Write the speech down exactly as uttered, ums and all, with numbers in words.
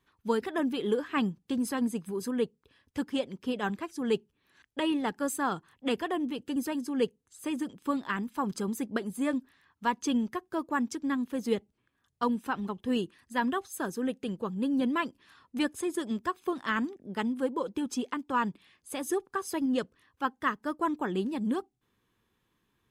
với các đơn vị lữ hành, kinh doanh dịch vụ du lịch thực hiện khi đón khách du lịch. Đây là cơ sở để các đơn vị kinh doanh du lịch xây dựng phương án phòng chống dịch bệnh riêng và trình các cơ quan chức năng phê duyệt. Ông Phạm Ngọc Thủy, Giám đốc Sở Du lịch tỉnh Quảng Ninh nhấn mạnh, việc xây dựng các phương án gắn với bộ tiêu chí an toàn sẽ giúp các doanh nghiệp và cả cơ quan quản lý nhà nước